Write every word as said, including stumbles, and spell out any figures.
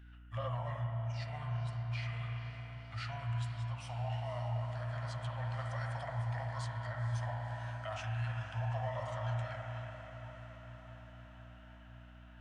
لا هو الشغل الشغل البيزنس ده بصراحة كده كده لازم زي ما قلت لك في أي فترة من الفترات لازم يتعمل بصراحة، عشان دي كانت رقابة لا تخليك